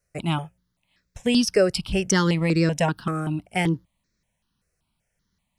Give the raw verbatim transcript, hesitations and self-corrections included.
right now. Please go to kate daly radio dot com and